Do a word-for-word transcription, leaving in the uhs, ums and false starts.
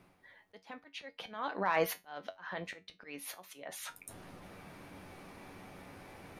The temperature cannot rise above one hundred degrees Celsius.